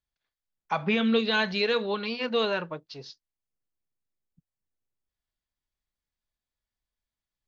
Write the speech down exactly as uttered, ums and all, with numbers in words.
अभी हम लोग जहाँ जी रहे वो नहीं है दो हजार पच्चीस।